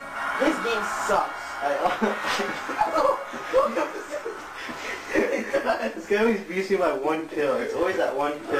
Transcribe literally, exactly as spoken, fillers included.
This game sucks. This guy always beats me by one kill. It's always that one kill.